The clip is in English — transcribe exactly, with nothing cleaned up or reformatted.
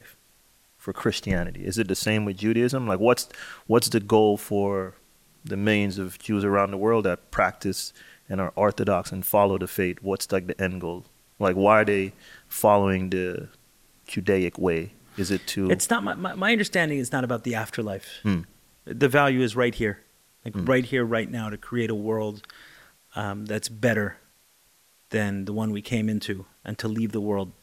for Christianity? Is it the same with Judaism? Like, what's what's the goal for the millions of Jews around the world that practice and are Orthodox and follow the faith? What's like the end goal? Like, why are they following the Judaic way? Is it to... It's not, my, my, my understanding is not about the afterlife. Hmm. The value is right here. Like hmm. right here, right now, to create a world um, that's better than the one we came into, and to leave the world